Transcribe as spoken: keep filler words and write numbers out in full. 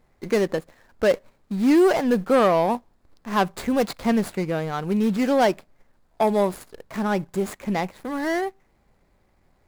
You're good at this. But you and the girl have too much chemistry going on. We need you to, like, almost kind of, like, disconnect from her.